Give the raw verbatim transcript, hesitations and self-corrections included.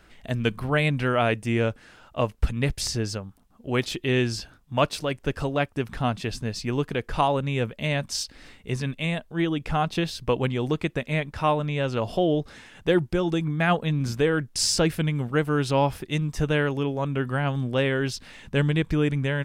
and the grander idea of panipsism, which is much like the collective consciousness. You look at a colony of ants. Is an ant really conscious? But when you look at the ant colony as a whole, they're building mountains. They're siphoning rivers off into their little underground lairs. They're manipulating their